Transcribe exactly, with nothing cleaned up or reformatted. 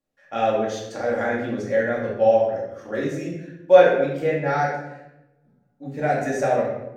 uh, which Tyler Heinicke was airing out the ball like crazy, but we cannot we cannot diss out on